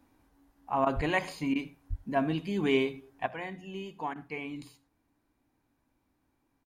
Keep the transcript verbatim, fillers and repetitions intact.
Our galaxy, the Milky Way, apparently contains